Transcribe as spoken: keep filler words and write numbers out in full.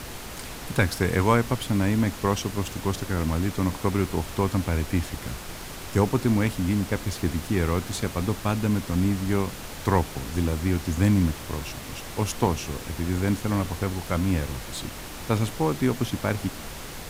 Κοιτάξτε, εγώ έπαψα να είμαι εκπρόσωπος του Κώστα Καραμανλή τον Οκτώβριο του οκτώ όταν παραιτήθηκα. Και όποτε μου έχει γίνει κάποια σχετική ερώτηση, απαντώ πάντα με τον ίδιο τρόπο, δηλαδή ότι δεν είμαι εκπρόσωπος. Ωστόσο, επειδή δεν θέλω να αποφεύγω καμία ερώτηση, θα σας πω ότι όπως υπάρχει